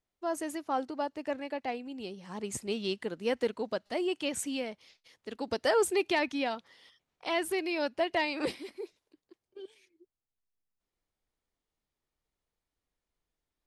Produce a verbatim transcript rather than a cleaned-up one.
बस ऐसे फालतू बातें करने का टाइम ही नहीं है यार, इसने ये कर दिया, तेरे को पता है ये कैसी है, तेरे को पता है उसने क्या किया। ऐसे नहीं होता टाइम।